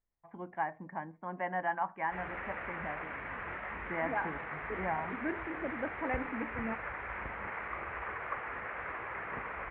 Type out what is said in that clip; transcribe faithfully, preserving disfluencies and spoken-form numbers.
zurückgreifen kannst. Und wenn er dann auch gerne Rezepte hergibt. Sehr ja. schön. Ja. Ich wünschte, ich hätte das Talent ein bisschen noch